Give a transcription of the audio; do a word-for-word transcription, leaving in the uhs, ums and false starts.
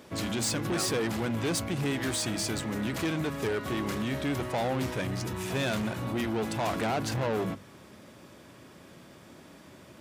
So just simply say, when this behavior ceases, when you get into therapy, when you do the following things, then we will talk. God's hope